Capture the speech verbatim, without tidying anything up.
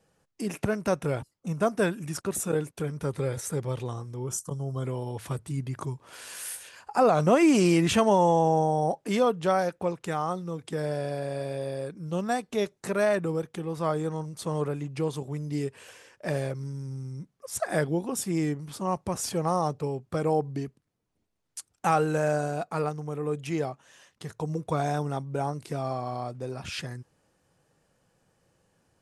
Il trentatré, intanto è il discorso del trentatré stai parlando, questo numero fatidico. Allora, noi diciamo, io già è qualche anno che non è che credo, perché lo sai, io non sono religioso, quindi ehm, seguo così, sono appassionato per hobby al- alla numerologia, che comunque è una branchia della scienza.